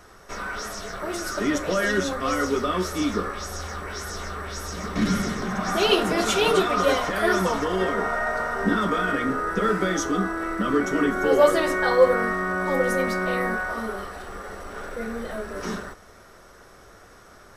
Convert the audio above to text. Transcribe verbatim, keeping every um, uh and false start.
These players are without Eagle. Hey, it's gonna change it again. K on the board. Now batting, third baseman, number twenty-four. His last name is Elder. Oh, but his name's Aaron. Oh, Raymond Elder.